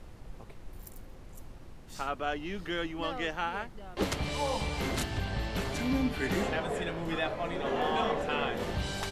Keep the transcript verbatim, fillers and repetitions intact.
Okay. How about you, girl? You want to no, get high? Yeah, no. Oh. Too pretty. I haven't seen a movie that funny in a long time.